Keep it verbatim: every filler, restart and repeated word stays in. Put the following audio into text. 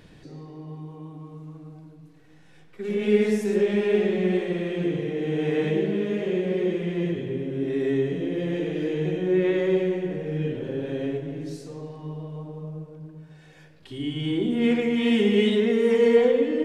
Kyrie